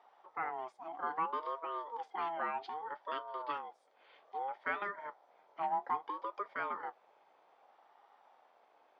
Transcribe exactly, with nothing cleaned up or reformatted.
Promise that along any way is my margin of friendly dance. In the follow-up, I will continue to follow up.